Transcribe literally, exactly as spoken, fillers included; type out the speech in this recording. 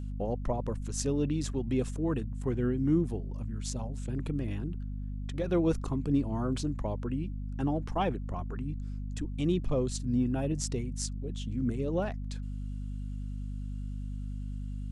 All proper facilities will be afforded for the removal of yourself and command, together with company arms and property, and all private property, to any post in the United States which you may elect.